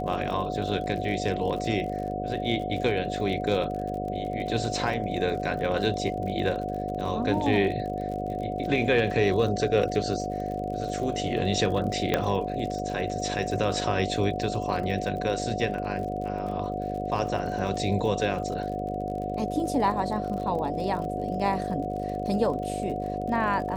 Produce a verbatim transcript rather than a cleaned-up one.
啊，然后就是根据一些逻辑，就是一一个人出一个谜语，就是猜谜的感觉吧，就解谜的，然后根据、哦、另一个人可以问这个就是就是出题人一些问题，然后一直猜一直猜，直到猜出就是还原整个事件的案啊发展还有经过这样子。哎，听起来好像很好玩的样子，应该很很有趣。那